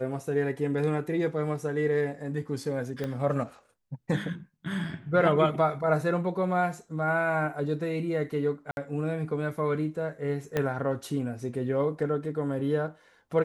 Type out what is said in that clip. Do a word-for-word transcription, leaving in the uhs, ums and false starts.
podemos salir aquí en vez de una trivia, podemos salir en, en discusión, así que mejor no. Bueno, pa- pa- para ser un poco más, más, yo te diría que yo, una de mis comidas favoritas es el arroz chino, así que yo creo que comería,